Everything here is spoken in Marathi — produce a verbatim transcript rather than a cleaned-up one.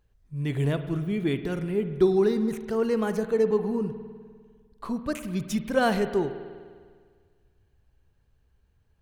निघण्यापूर्वी वेटरने डोळे मिचकावले माझ्याकडे बघून. खूपच विचित्र आहे तो.